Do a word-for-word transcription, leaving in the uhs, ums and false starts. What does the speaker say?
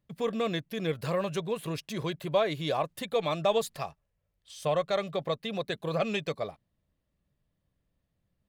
ପୂର୍ଣ୍ଣ ନୀତି ନିର୍ଦ୍ଧାରଣ ଯୋଗୁଁ ସୃଷ୍ଟି ହୋଇଥିବା ଏହି ଆର୍ଥିକ ମାନ୍ଦାବସ୍ଥା ସରକାରଙ୍କ ପ୍ରତି ମୋତେ କ୍ରୋଧାନ୍ୱିତ କଲା।